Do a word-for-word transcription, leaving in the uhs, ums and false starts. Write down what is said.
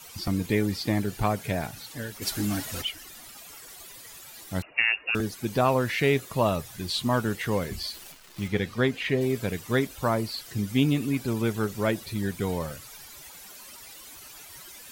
It's on the Daily Standard Podcast. Eric, it's been my pleasure. Our th- is the Dollar Shave Club, the smarter choice. You get a great shave at a great price, conveniently delivered right to your door.